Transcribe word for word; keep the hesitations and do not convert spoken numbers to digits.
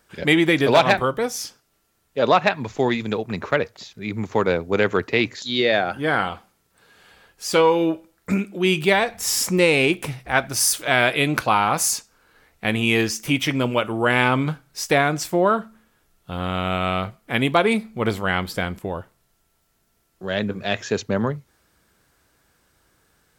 Yeah. Maybe they did that on happened. purpose. Yeah, a lot happened before even the opening credits, even before the whatever it takes. Yeah. Yeah. So we get Snake at the uh, in class, and he is teaching them what RAM stands for. Uh, anybody? What does RAM stand for? Random access memory.